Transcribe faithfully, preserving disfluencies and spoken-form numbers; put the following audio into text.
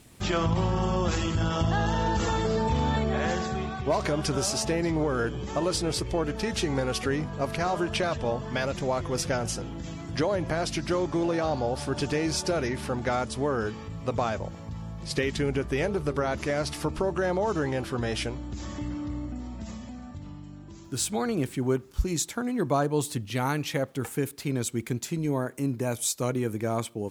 Join us as we Welcome to the Sustaining Word, a listener-supported teaching ministry of Calvary Chapel, Manitowoc, Wisconsin. Join Pastor Joe Guglielmo for today's study from God's Word, the Bible. Stay tuned at the end of the broadcast for program ordering information. This morning, if you would, please turn in your Bibles to John chapter fifteen as we continue our in-depth study of the Gospel of